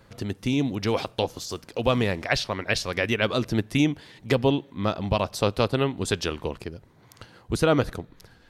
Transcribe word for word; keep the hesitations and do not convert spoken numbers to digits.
التيمت تيم وجو حطوه في الصدق. أوباميانغ عشرة من عشرة قاعد يلعب التيمت تيم قبل ما مباراة توتنهام وسجل الجول كذا. وسلامتكم